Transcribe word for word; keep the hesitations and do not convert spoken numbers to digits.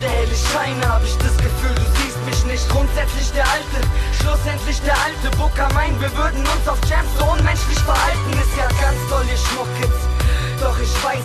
Ehrlich Scheine, hab ich das Gefühl, du siehst mich nicht. Grundsätzlich der Alte, schlussendlich der alte Booker meint, wir würden uns auf Jams so unmenschlich verhalten. Ist ja ganz toll, ihr Schmuckkids, doch ich weiß